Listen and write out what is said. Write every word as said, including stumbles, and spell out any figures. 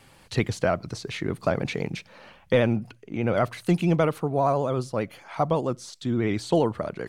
take a stab at this issue of climate change. And, you know, after thinking about it for a while, I was like, how about let's do a solar project?